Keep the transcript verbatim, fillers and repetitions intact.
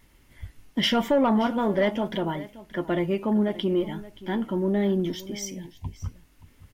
Això fou la mort del dret al treball, que aparegué com una quimera, tant com una injustícia.